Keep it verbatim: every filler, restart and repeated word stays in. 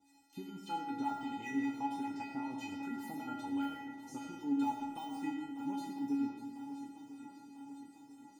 Humans started adopting alien culture and technology in a pretty fundamental way. Some people adopted thought speak, but most people didn't.